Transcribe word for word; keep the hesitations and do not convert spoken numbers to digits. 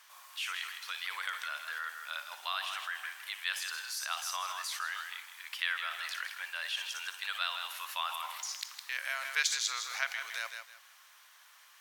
I'm sure you're completely aware of that. There are a large number of investors outside of this room who, who care about these recommendations, and they've been available for five months. Yeah, our investors are happy with our